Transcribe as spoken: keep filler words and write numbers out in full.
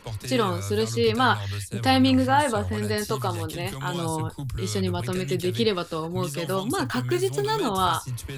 もちろんするし、まあ、タイミングが合えば宣伝とかもね、あの、一緒にまとめてできればと思うけど、まあ確実なのは、